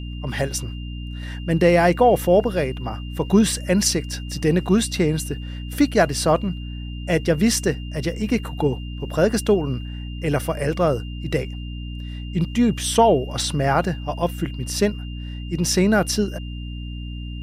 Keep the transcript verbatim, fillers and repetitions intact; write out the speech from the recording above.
om halsen. Men da jeg i går forberedte mig for Guds ansigt til denne gudstjeneste, fik jeg det sådan, at jeg vidste, at jeg ikke kunne gå på prædikestolen eller for alteret i dag. En dyb sorg og smerte har opfyldt mit sind. I den senere tid